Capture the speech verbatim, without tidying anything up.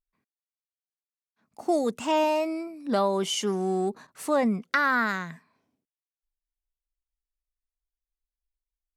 酷天老鼠粪啊！